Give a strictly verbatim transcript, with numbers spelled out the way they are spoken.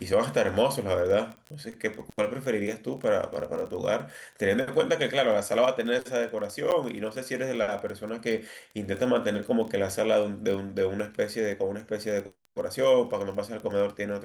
y son hasta hermosos, la verdad. No sé qué, cuál preferirías tú para, para, para tu hogar, teniendo en cuenta que, claro, la sala va a tener esa decoración y no sé si eres de la persona que intenta mantener como que la sala de, un- de, un- de una especie de, con una especie de decoración para cuando pases al comedor tiene